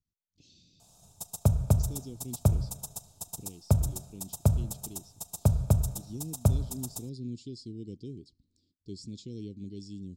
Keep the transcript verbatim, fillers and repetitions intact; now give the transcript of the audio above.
Кстати, о френч-прессе. Пресс или френч, френч-прессе. Я даже не сразу научился его готовить. То есть сначала я в магазине